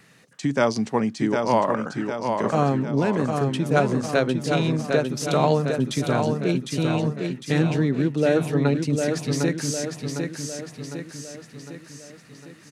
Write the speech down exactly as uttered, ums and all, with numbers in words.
twenty twenty-two are um, Lemon from two thousand seventeen, Death of Stalin from two thousand eighteen, Andrei Rublev from nineteen sixty-six.